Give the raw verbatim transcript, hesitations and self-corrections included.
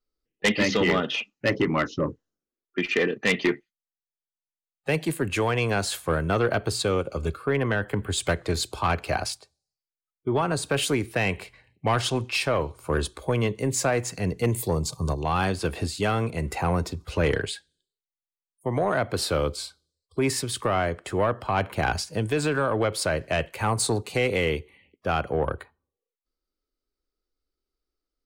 Thank you Thank so you. much. Thank you, Marshall. Appreciate it. Thank you. Thank you for joining us for another episode of the Korean American Perspectives podcast. We want to especially thank Marshall Cho for his poignant insights and influence on the lives of his young and talented players. For more episodes, please subscribe to our podcast and visit our website at council k a dot org.